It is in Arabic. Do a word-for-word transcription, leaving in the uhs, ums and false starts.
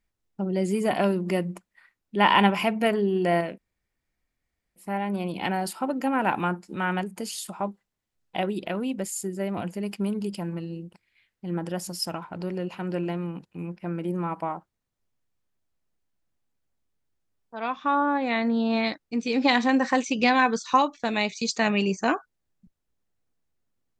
طب لذيذة قوي بجد. لا انا بحب ال... فعلا يعني انا صحاب الجامعة لا ما, ما عملتش صحاب قوي قوي، بس زي ما قلت لك مين كان من ال- المدرسة الصراحة، دول الحمد لله م- مكملين مع بعض. صراحة يعني انت يمكن عشان دخلتي الجامعة بصحاب فما عرفتيش تعملي، صح؟